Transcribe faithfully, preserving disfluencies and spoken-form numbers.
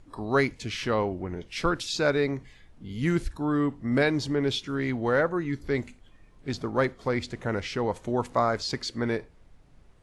great to show when a church setting, youth group, men's ministry, wherever you think is the right place to kind of show a four, five, six minute